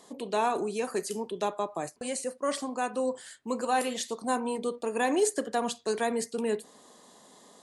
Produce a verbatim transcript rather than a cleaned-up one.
туда уехать, ему туда попасть. Если в прошлом году мы говорили, что к нам не идут программисты, потому что программисты умеют